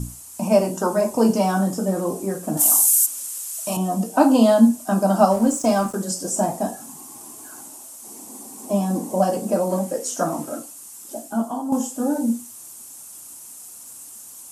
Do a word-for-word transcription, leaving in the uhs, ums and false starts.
headed directly down into their little ear canal. And again, I'm going to hold this down for just a second and let it get a little bit stronger. I'm almost through.